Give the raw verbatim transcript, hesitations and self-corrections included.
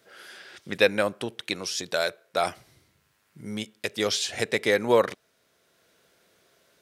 miten ne on tutkinut sitä, että, että jos he tekevät nuor